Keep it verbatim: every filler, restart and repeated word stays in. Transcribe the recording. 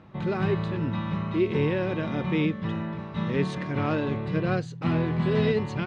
Gleiten, die Erde erbebte, es krallte das Alte ins